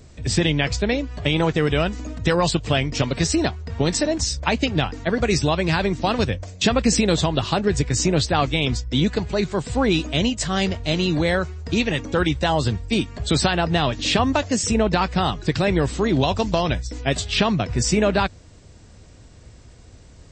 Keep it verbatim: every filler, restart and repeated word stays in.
sitting next to me, and you know what they were doing? They were also playing Chumba Casino. Coincidence? I think not. Everybody's loving having fun with it. Chumba Casino is home to hundreds of casino-style games that you can play for free anytime, anywhere, even at thirty thousand feet. So sign up now at chumba casino dot com to claim your free welcome bonus. That's chumba casino dot com.